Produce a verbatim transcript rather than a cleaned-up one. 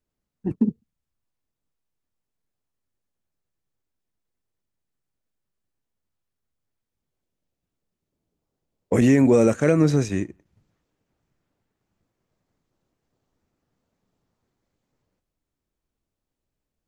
Oye, en Guadalajara no es así.